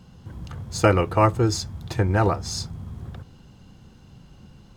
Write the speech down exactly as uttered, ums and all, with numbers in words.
Psilocarpus tenalis.